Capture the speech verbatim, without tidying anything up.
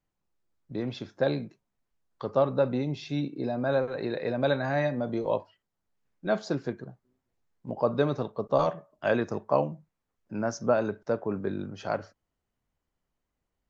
بيمشي في تلج، القطار ده بيمشي الى ما لا الى ما لا نهايه، ما بيوقفش. نفس الفكره، مقدمه القطار علية القوم، الناس بقى اللي بتاكل بالمش عارف